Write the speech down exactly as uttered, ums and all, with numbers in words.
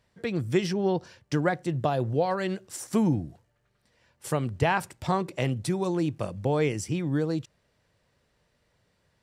Visual directed by Warren Fu from Daft Punk and Dua Lipa. Boy, is he really...